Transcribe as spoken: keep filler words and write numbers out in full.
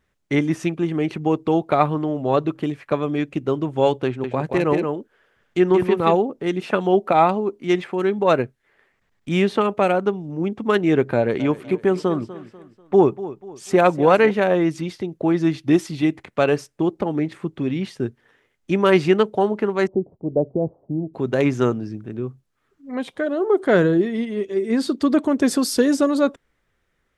Ele simplesmente botou o carro num modo que ele ficava meio que dando voltas no quarteirão. E no final, ele chamou o carro e eles foram embora. E isso é uma parada muito maneira, cara. E eu fiquei pensando, pô, se agora já existem coisas desse jeito que parece totalmente futurista, imagina como que não vai ser, tipo, daqui a cinco, dez anos, entendeu? Mas caramba, cara, e- e- e isso tudo aconteceu seis anos atrás.